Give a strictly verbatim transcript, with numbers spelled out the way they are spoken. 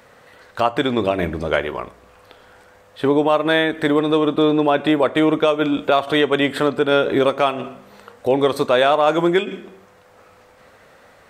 കാത്തിരുന്നു കാണേണ്ടുന്ന കാര്യമാണ്. ശിവകുമാറിനെ തിരുവനന്തപുരത്ത് നിന്ന് മാറ്റി വട്ടിയൂർക്കാവിൽ രാഷ്ട്രീയ പരീക്ഷണത്തിന് ഇറക്കാൻ കോൺഗ്രസ് തയ്യാറാകുമെങ്കിൽ